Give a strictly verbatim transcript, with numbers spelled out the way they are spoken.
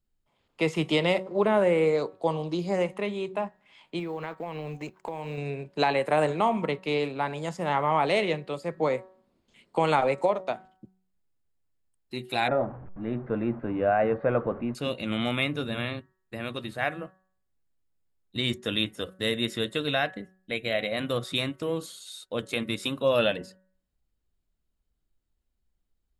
Que si tiene una de con un dije de estrellitas y una con, un, con la letra del nombre, que la niña se llama Valeria, entonces pues con la B corta. Sí, claro. Listo, listo. Ya yo se lo cotizo en un momento. Déjeme, déjeme cotizarlo. Listo, listo. De dieciocho quilates le quedaría en doscientos ochenta y cinco dólares.